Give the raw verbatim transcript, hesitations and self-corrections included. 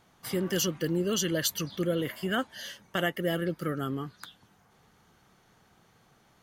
Coeficientes obtenidos y la estructura elegida para crear el programa.